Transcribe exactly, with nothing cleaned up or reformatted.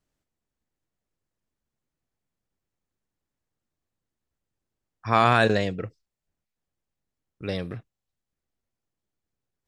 Ah, lembro, lembro.